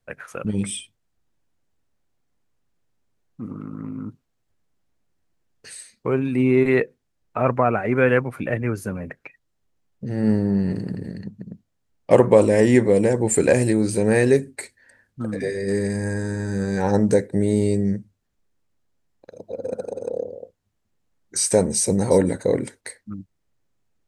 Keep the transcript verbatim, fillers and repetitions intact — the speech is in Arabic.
اختار. ماشي. مم، قول لي اربع لعيبه لعبوا في الاهلي والزمالك. مم. أربع لعيبة لعبوا في الأهلي والزمالك. مم، آه عندك مين؟ آه استنى استنى هقول لك هقول لك. مم.